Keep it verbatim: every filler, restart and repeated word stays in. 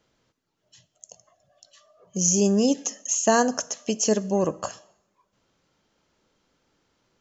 зенит санкт петербург